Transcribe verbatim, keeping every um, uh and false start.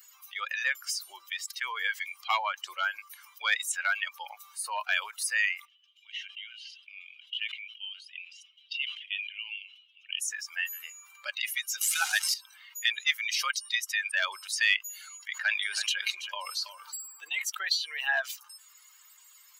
your legs will be still having power to run where it's runnable. So I would say we should use um, trekking poles in steep and long races mainly. But if it's flat and even short distance, I would say we can use trekking poles. The next question we have: